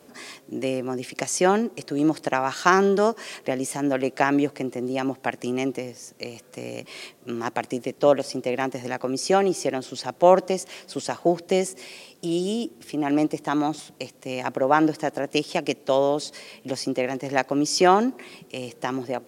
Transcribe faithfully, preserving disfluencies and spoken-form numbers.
de modificación, estuvimos trabajando, realizándole cambios que entendíamos pertinentes este, a partir de todos los integrantes de la comisión, hicieron sus aportes, sus ajustes y finalmente estamos este, aprobando esta estrategia que todos los integrantes de la comisión eh, estamos de acuerdo.